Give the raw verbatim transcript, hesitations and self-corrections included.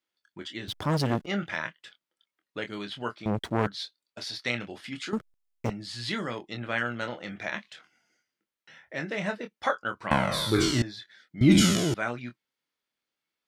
which is positive impact. LEGO is working towards a sustainable future and zero environmental impact. And they have a partner promise, which is mutual value